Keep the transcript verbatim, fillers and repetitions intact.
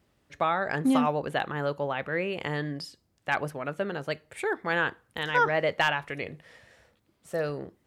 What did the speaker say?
bar and yeah. saw what was at my local library, and that was one of them. And I was like, sure, why not? And huh. I read it that afternoon. So